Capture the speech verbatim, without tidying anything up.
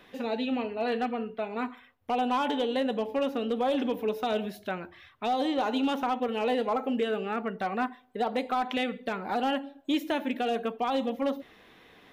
அதிகமானதுனால என்ன பண்ணிட்டாங்கன்னா பல நாடுகளில் இந்த பஃபலோஸை வந்து வைல்டு பஃபலோஸாக அறிவிச்சிட்டாங்க. அதாவது இது அதிகமாக சாப்பிட்றதுனால இதை வளர்க்க முடியாதவங்க என்ன பண்ணிட்டாங்கன்னா இதை அப்படியே காட்டிலே விட்டாங்க. அதனால் ஈஸ்ட் ஆஃப்ரிக்காவில் இருக்க பாதி பஃபலோஸ்